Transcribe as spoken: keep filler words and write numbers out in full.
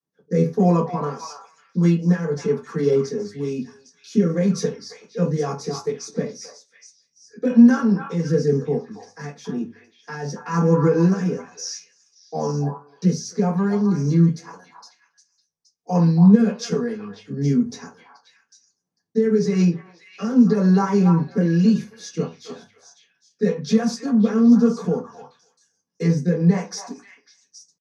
They fall upon us. We narrative creators, we curators of the artistic space. But none is as important, actually, as our reliance on discovering new talent, on nurturing new talent. There is an underlying belief structure that just around the corner is the next